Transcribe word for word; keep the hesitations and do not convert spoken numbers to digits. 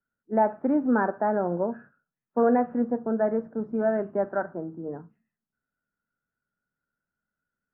La actriz Marta Longo fue una actriz secundaria exclusiva del teatro argentino.